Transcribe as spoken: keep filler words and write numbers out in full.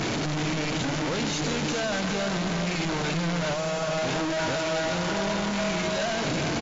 واشتكى قلبي ولا